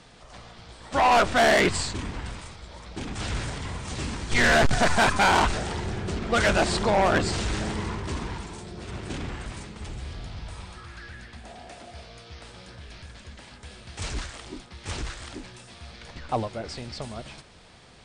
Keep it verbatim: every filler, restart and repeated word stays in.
Frog face! Yeah! Look at the scores! I love that scene so much.